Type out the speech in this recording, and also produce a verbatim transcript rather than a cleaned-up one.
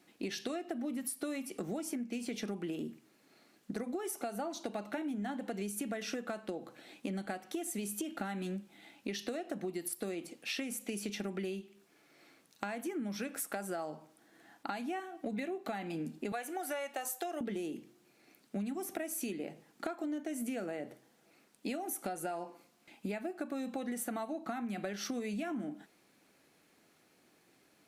и что это будет стоить восемь тысяч рублей. Другой сказал, что под камень надо подвести большой каток и на катке свести камень, и что это будет стоить шесть тысяч рублей. А один мужик сказал: «А я уберу камень и возьму за это сто рублей». У него спросили, как он это сделает. И он сказал: «Я выкопаю подле самого камня большую яму,